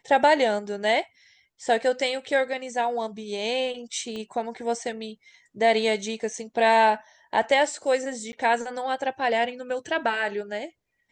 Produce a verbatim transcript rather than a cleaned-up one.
trabalhando, né? Só que eu tenho que organizar um ambiente, como que você me daria dica assim para até as coisas de casa não atrapalharem no meu trabalho, né?